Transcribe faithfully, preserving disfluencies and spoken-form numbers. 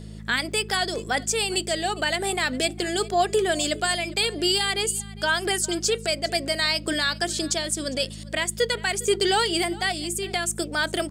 అంతేకాదు వచ్చే ఎన్నికల్లో బలమైన అభ్యర్థులను పోటీలో నిలపాలంటే బీఆర్ఎస్ కాంగ్రెస్ నుంచి పెద్ద పెద్ద నాయకులను ఆకర్షించాల్సి ఉంది. ప్రస్తుత పరిస్థితుల్లో ఇదంతా ఈజీ టాస్క్ మాత్రం